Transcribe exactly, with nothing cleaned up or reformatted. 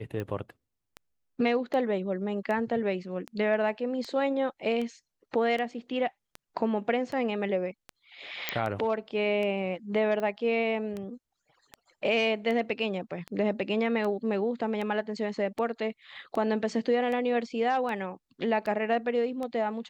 este deporte? Me gusta el béisbol, me encanta el béisbol. De verdad que mi sueño es poder asistir a- como prensa en M L B, Claro, porque de verdad que mm, eh, desde pequeña, pues, desde pequeña me, gu- me gusta, me llama la atención ese deporte. Cuando empecé a estudiar en la universidad, bueno, la carrera de periodismo te da muchas